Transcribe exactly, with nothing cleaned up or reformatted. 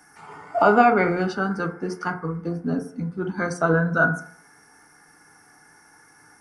Other variations of this type of business include hair salons and spa.